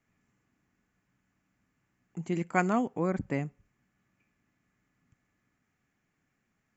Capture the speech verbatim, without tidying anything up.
телеканал орт